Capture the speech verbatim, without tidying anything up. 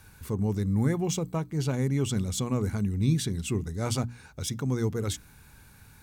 informó de nuevos ataques aéreos en la zona de Han Yunis, en el sur de Gaza, así como de operaciones